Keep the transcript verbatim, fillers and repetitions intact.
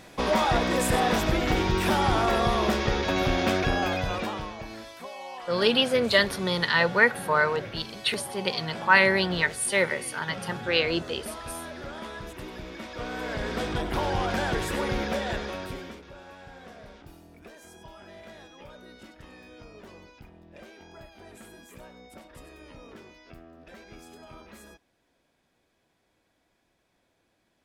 The ladies and gentlemen I work for would be interested in acquiring your service on a temporary basis.